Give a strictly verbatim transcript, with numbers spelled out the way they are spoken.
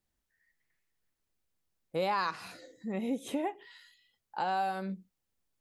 Ja, weet je. Um,